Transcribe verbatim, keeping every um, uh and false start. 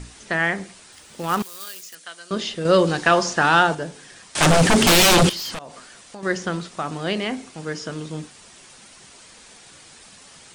estar com a mãe, sentada no chão, na calçada, tá muito quente, sol. Conversamos com a mãe, né? Conversamos um